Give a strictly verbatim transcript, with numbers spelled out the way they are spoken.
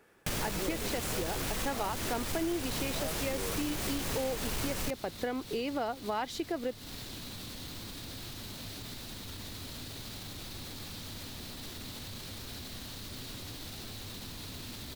अध्यक्षस्य अथवा कम्पनी विशेषस्य सी ई ओ इत्यस्य पत्रम् एव वार्षिकवृत्